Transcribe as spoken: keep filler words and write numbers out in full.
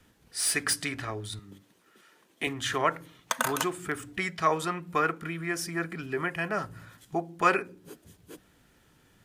Sixty thousand. In short वो जो fifty thousand पर प्रीवियस ईयर की लिमिट है ना, वो पर